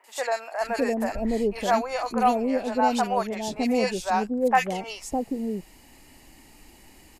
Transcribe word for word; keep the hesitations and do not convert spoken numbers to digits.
Właścicielem emerytem i żałuję ogromnie, że nasza młodzież nie wjeżdża w takie miejsca.